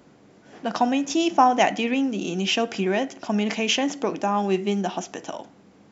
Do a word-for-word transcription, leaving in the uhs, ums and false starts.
The committee found that during the initial period communications broke down within the hospital